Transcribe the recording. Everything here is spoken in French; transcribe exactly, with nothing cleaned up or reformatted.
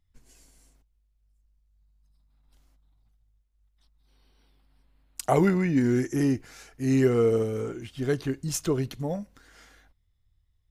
Ah oui, oui, euh, et, et euh, je dirais que historiquement,